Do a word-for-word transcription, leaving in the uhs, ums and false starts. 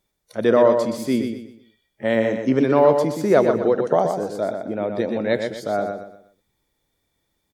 I did R O T C, and even in R O T C, I would abort the process. I, you know, didn't want to exercise.